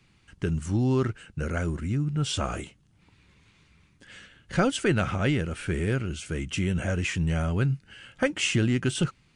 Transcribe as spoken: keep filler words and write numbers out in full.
den voor na rauriw na sai. Chaus fe na hai ar a fair as fe Gian Harrison Iawin, hank shilia gysach